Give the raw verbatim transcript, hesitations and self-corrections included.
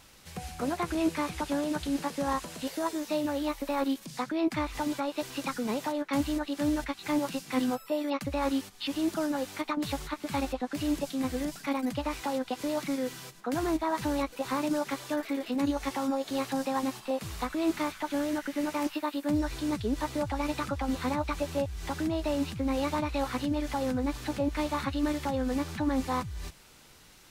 この学園カースト上位の金髪は、実は偶性のいいやつであり、学園カーストに在籍したくないという感じの自分の価値観をしっかり持っているやつであり、主人公の生き方に触発されて俗人的なグループから抜け出すという決意をする。この漫画はそうやってハーレムを拡張するシナリオかと思いきやそうではなくて、学園カースト上位のクズの男子が自分の好きな金髪を取られたことに腹を立てて、匿名で陰湿な嫌がらせを始めるという胸クソ展開が始まるという胸クソ漫画。